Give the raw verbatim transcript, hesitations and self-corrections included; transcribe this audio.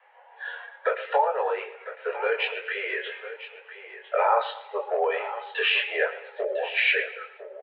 But finally the merchant appeared and asked the boy to shear four sheep.